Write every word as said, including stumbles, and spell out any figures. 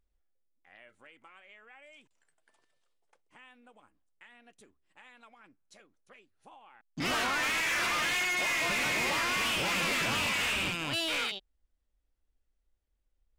Everybody ready? And the one, and the two, and the one, two, three, four.